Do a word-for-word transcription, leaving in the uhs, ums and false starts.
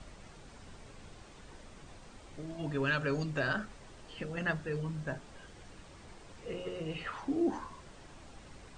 Uh, qué buena pregunta, ¿eh? Qué buena pregunta. Eh, uh,